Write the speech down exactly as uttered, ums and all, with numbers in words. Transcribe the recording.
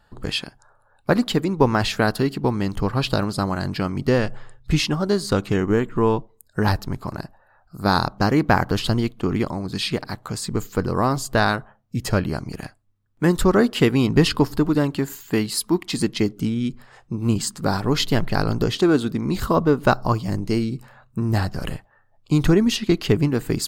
بشه. ولی کوین با مشورتایی که با منتورهاش در اون زمان انجام میده پیشنهاد زاکربرگ رو رد میکنه و برای برداشتن یک دوره آموزشی عکاسی به فلورانس در ایتالیا میره. منتورای کوین بهش گفته بودن که فیسبوک چیز جدی نیست و رشدی هم که الان داشته به زودی میخوابه و آینده‌ای نداره. اینطوری میشه که کوین به فیسبوک